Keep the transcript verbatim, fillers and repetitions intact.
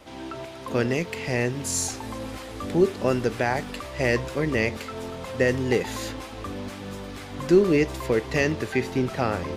Connect hands, put on the back, head or neck, then lift. Do it for ten to fifteen times.